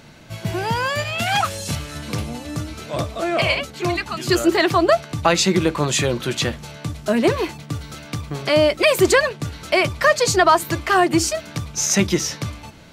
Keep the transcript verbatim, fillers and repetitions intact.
Ee, kiminle konuşuyorsun güzel. telefonda? Ayşegül'le konuşuyorum Tuğçe. Öyle mi? Ee, neyse canım. Ee, kaç yaşına bastık kardeşim? Sekiz.